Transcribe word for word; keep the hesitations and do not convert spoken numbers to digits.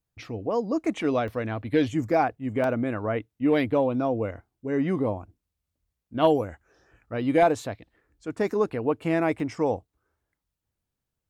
control. Well, look at your life right now, because you've got, you've got a minute, right? You ain't going nowhere. Where are you going? Nowhere, right? You got a second. So take a look at what can I control?